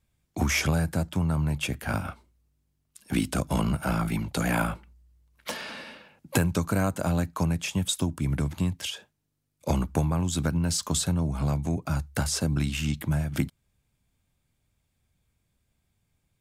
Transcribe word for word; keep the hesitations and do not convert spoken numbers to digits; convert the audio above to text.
Už léta tu na mne čeká. Ví to on a vím to já. Tentokrát ale konečně vstoupím dovnitř. On pomalu zvedne skosenou hlavu a ta se blíží k mé vidě.